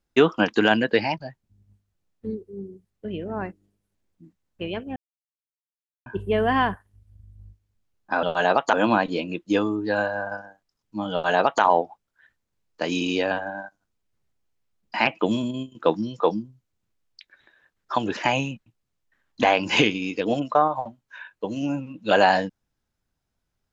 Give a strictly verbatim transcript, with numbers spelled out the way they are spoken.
trước rồi tôi lên đó tôi hát thôi. Ừ, ừ, tôi hiểu rồi. Kiểu giống như nghiệp dư á ha. À, gọi là bắt đầu, mà dạng nghiệp dư, uh, mà gọi là bắt đầu. Tại vì uh, hát cũng cũng cũng không được hay, đàn thì cũng không có, không, cũng gọi là